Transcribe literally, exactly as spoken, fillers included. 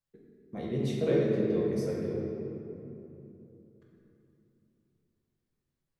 まあ、入れ、力入れてってわけさ、けど。